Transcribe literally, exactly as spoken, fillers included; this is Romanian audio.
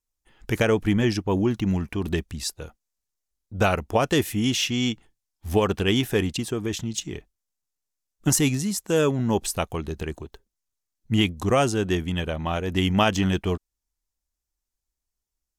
pe care o primești după ultimul tur de pistă. Dar poate fi și vor trăi fericiți o veșnicie. Însă există un obstacol de trecut. Mi-e groază de Vinerea Mare, de imaginile tor-